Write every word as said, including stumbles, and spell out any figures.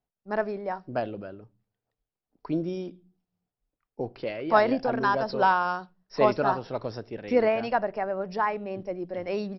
Meraviglia. Bello, bello. Quindi, ok, Poi è hai ritornata allungato... sulla Sei costa ritornato sulla costa tirrenica. tirrenica perché avevo già in mente di prendere, e i,